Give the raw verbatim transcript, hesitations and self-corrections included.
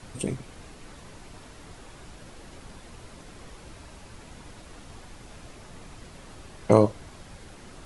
string. Oh,